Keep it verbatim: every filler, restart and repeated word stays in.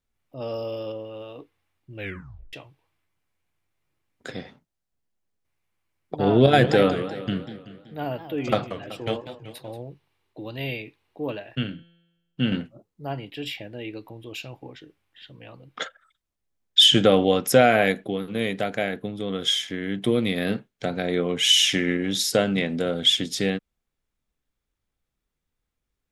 呃，没讲过。OK， 国外的，嗯，那对于你来说，你从国内过来，嗯嗯，那你之前的一个工作生活是什么样的呢？是的，我在国内大概工作了十多年，大概有十三年的时间。